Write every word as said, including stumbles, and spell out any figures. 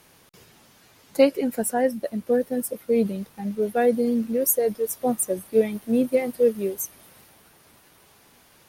Tate emphasized the importance of reading and providing lucid responses during media interviews.